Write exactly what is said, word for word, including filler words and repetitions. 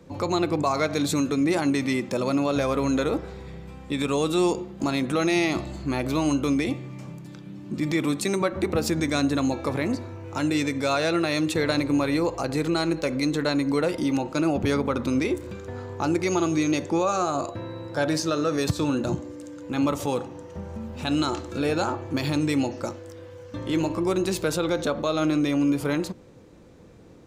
మొక్క మనకు బాగా తెలిసి ఉంటుంది అండ్ ఇది తెలవని వాళ్ళు ఎవరు ఉండరు. ఇది రోజు మన ఇంట్లోనే మ్యాక్సిమం ఉంటుంది. ఇది రుచిని బట్టి ప్రసిద్ధిగాంచిన మొక్క ఫ్రెండ్స్. అండ్ ఇది గాయాలు నయం చేయడానికి మరియు అజీర్ణాన్ని తగ్గించడానికి కూడా ఈ మొక్కనే ఉపయోగపడుతుంది. అందుకే మనం దీన్ని ఎక్కువ కర్రీస్లలో వేస్తూ ఉంటాం. నెంబర్ ఫోర్, హెన్నా లేదా మెహందీ మొక్క. ఈ మొక్క గురించి స్పెషల్గా చెప్పాలనేది ఏముంది ఫ్రెండ్స్,